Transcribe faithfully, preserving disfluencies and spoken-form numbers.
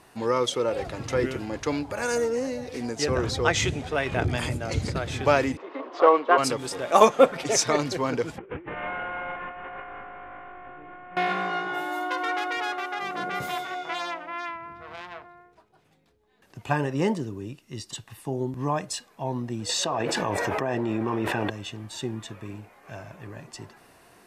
morale so that I can try to my drum in the yeah, story. So I shouldn't play that many notes. I should. But it sounds That's wonderful. Oh, okay. It sounds wonderful. The plan at the end of the week is to perform right on the site of the brand new Mummy Foundation, soon to be uh, erected.